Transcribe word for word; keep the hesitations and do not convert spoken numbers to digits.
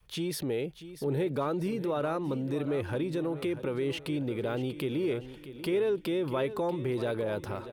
पच्चीस में, उन्हें गांधी द्वारा मंदिर में हरिजनों के प्रवेश की निगरानी के लिए केरल के वैकोम भेजा गया था।